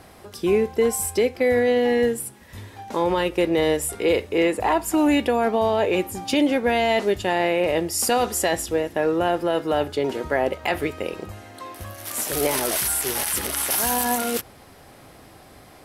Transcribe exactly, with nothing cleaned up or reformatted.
Cute this sticker is. Oh my goodness, it is absolutely adorable. It's gingerbread, which I am so obsessed with. I love, love, love gingerbread, everything. So now let's see what's inside.